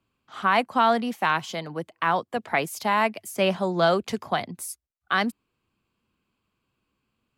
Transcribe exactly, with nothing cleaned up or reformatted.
High quality fashion without the price tag. Say hello to Quince. I'm